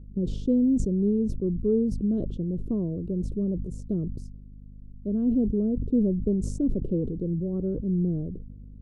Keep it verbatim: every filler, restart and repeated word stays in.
My shins and knees were bruised much in the fall against one of the stumps, and I had like to have been suffocated in water and mud.